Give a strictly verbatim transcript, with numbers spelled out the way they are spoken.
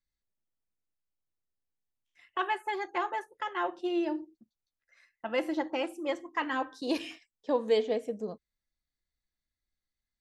Talvez seja até o mesmo canal que eu. Talvez seja até esse mesmo canal que, que eu vejo esse do.